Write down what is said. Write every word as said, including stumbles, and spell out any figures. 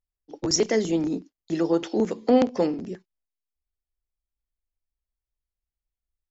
Aux États-Unis, il retrouve Hong Kong.